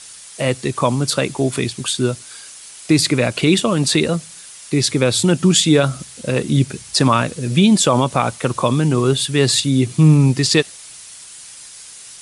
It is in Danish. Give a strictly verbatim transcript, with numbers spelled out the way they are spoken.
at komme med tre gode Facebook-sider. Det skal være caseorienteret. Det skal være sådan, at du siger, uh, Ib, til mig, vi er en sommerpark, kan du komme med noget? Så vil jeg sige, hmm, det ser